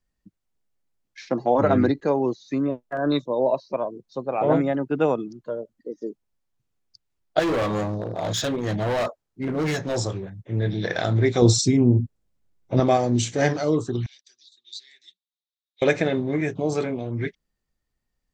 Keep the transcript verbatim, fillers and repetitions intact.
عشان حوار يعني امريكا والصين يعني، فهو اثر على الاقتصاد اه العالمي يعني وكده، ولا انت شايف ايه؟ ايوه، ما- عشان يعني هو من وجهة نظري يعني ان ال- امريكا والصين، انا ما مش فاهم قوي في الحته دي في الجزئيه دي، ولكن أنا من وجهة نظري ان امريكا